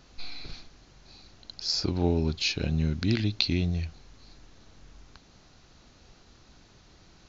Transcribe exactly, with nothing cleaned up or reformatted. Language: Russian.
сволочи они убили кенни